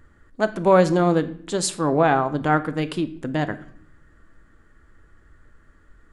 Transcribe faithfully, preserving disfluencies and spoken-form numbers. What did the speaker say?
Let the boys know that just for a while, the darker they keep, the better.